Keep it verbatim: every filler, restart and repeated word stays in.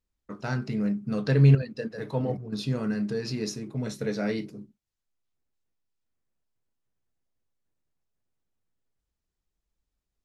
importante y no, en- no termino de entender cómo funciona, entonces sí estoy como estresadito.